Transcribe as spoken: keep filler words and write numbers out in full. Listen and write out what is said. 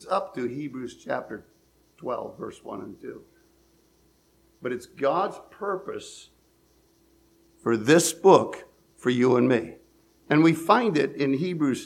up to Hebrews chapter twelve, verse one and two. But it's God's purpose for this book for you and me. And we find it in Hebrews